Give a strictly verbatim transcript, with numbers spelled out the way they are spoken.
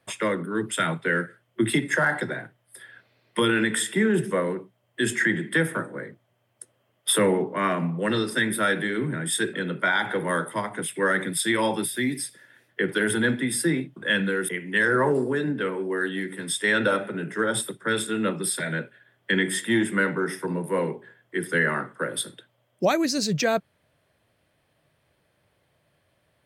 watchdog groups out there who keep track of that. But an excused vote is treated differently. So um, one of the things I do, and I sit in the back of our caucus where I can see all the seats. If there's an empty seat and there's a narrow window where you can stand up and address the president of the Senate and excuse members from a vote if they aren't present. Why was this a job